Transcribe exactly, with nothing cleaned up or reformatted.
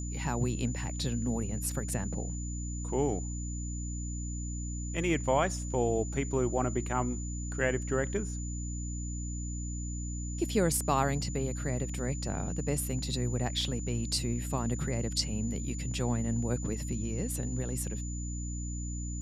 how we impacted an audience, for example. Cool. Any advice for people who want to become creative directors? If you're aspiring to be a creative director, the best thing to do would actually be to find a creative team that you can join and work with for years and really sort of